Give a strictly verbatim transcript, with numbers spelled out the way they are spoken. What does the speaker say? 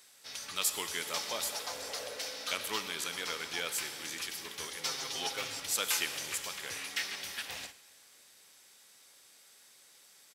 Насколько это опасно? Контрольные замеры радиации вблизи четвертого энергоблока совсем не успокаивают.